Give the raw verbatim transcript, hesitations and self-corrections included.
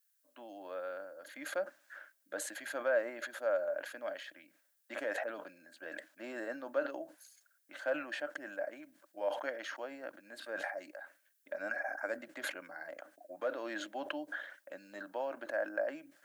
برضه فيفا. بس فيفا بقى ايه، فيفا ألفين وعشرين دي كانت حلوة بالنسبة لي. ليه؟ لانه بدأوا يخلوا شكل اللعيب واقعي شوية بالنسبة للحقيقة. يعني انا الحاجات دي بتفرق معايا، وبدأوا يظبطوا ان الباور بتاع اللعيب